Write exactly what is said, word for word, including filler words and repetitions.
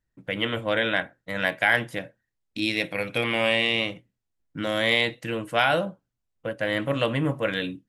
desempeño mejor en la, en la cancha y de pronto no he, no he triunfado, pues también por lo mismo, por el,